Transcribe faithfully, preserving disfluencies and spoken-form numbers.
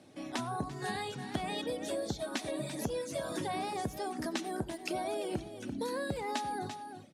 All night, baby, use your hands, use your hands to communicate. My love,